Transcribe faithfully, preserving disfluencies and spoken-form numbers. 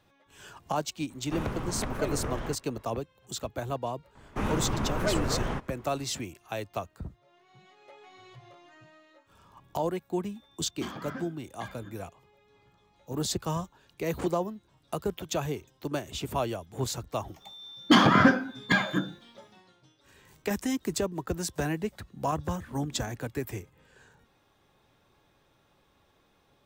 आज की इंजील मुकद्दस मुकद्दस मरकज के मुताबिक उसका पहला बाब और उसकी चालीसवीं से पैंतालीसवीं आयत तक। और एक कोढ़ी उसके कदमों में आकर गिरा और उससे कहा कि ऐ खुदावन, अगर तू चाहे तो मैं शिफायाब हो सकता हूँ। कहते हैं कि जब मुकद्दस बेनेडिक्ट बार बार रोम जाया करते थे